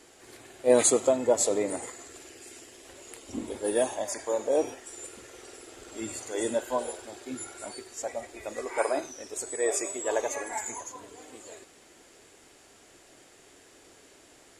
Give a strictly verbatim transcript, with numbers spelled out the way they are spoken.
y nos surtan gasolina. Desde allá, ahí se pueden ver. Y estoy en el fondo, aquí, aunque te sacan quitando los carnet, entonces quiere decir que ya la gasolina está casi.